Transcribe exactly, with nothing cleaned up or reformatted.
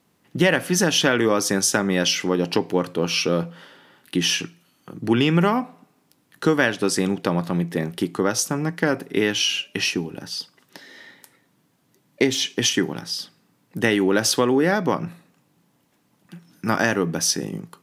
gyere, fizess elő az én személyes vagy a csoportos kis bulimra, kövesd az én utamat, amit én kiköveztem neked, és, és jó lesz. És, és jó lesz. De jó lesz valójában? Na, erről beszéljünk.